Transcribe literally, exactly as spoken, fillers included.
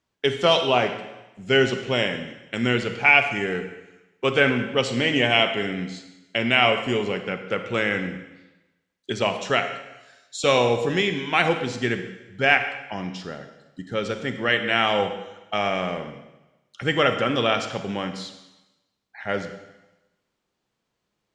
it felt like there's a plan and there's a path here, but then WrestleMania happens and now it feels like that, that plan is off track. So for me, my hope is to get it back on track, because I think right now, um, I think what I've done the last couple months has